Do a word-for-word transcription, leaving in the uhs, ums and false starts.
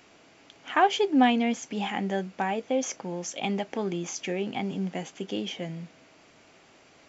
How should minors be handled by their schools and the police during an investigation?